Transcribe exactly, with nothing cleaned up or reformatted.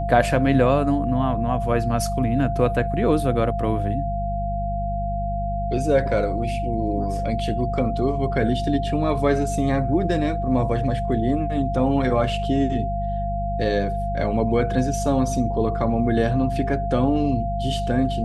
encaixa melhor num- numa, numa voz masculina. Tô até curioso agora pra ouvir. Pois é, cara, o, o Massa. antigo cantor, vocalista, ele tinha uma voz assim aguda, né, para uma voz masculina, então eu acho que é, é uma boa transição, assim, colocar uma mulher não fica tão distante,